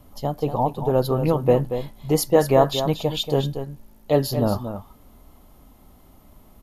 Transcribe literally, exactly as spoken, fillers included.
intégrante de la zone urbaine d'Esbjerg-Schnekkersten-Elsner.